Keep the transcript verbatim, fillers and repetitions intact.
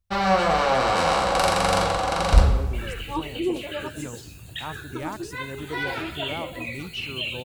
Yo, after the accident, everybody had to clear out. The nature of the